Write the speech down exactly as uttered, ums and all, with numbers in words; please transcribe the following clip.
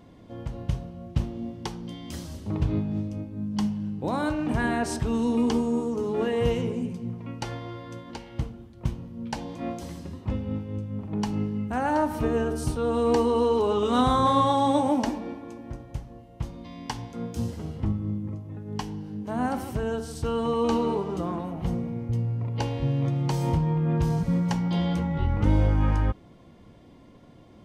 One high school away, I felt so alone. I felt so alone.